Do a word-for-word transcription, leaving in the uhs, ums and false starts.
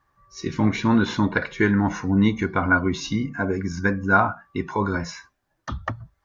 Ces fonctions ne sont actuellement fournies que par la Russie avec Zvezda et Progress.